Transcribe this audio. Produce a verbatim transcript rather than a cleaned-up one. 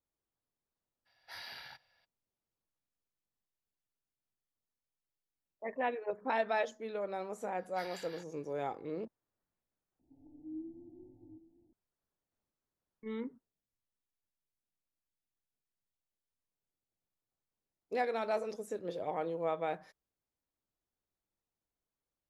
Ja klar, diese Fallbeispiele und dann musst du halt sagen, was da los ist und so, ja. Mhm. Mhm. Ja, genau, das interessiert mich auch an Jura, weil